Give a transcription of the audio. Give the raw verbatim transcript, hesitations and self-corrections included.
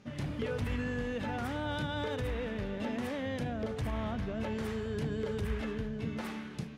यो दिल है पागल।